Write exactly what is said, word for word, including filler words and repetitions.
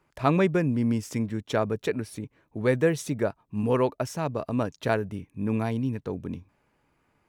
ꯊꯥꯡꯃꯩꯕꯟ ꯃꯤꯃꯤ ꯁꯤꯡꯖꯨ ꯆꯥꯕ ꯆꯠꯂꯨꯁꯤ ꯋꯦꯗꯔꯁꯤꯒ ꯃꯣꯔꯣꯛ ꯑꯁꯥꯕ ꯑꯃ ꯆꯥꯔꯗꯤ ꯅꯨꯡꯉꯥꯏꯅꯤꯅ ꯇꯧꯕꯅꯤ꯫